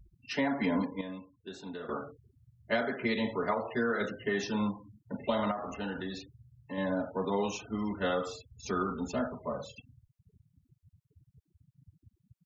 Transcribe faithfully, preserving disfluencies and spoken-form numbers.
champion in this endeavor, advocating for healthcare, education, employment opportunities, and for those who have served and sacrificed.